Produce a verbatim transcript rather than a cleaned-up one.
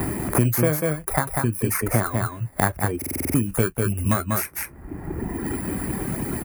Confer captain discount after thirteen months.